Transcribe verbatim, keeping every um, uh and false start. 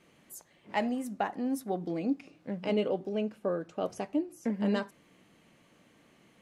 and these buttons will blink, mm-hmm. and it'll blink for twelve seconds, mm-hmm. and that's